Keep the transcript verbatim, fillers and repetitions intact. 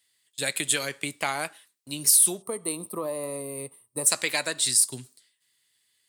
Já que o J Y P tá em super dentro é, dessa pegada disco.